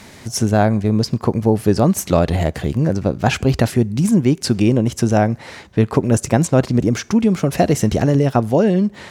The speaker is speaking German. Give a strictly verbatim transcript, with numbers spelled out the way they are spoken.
sozusagen, wir müssen gucken, wo wir sonst Leute herkriegen. Also was spricht dafür, diesen Weg zu gehen und nicht zu sagen, wir gucken, dass die ganzen Leute, die mit ihrem Studium schon fertig sind, die alle Lehrer wollen,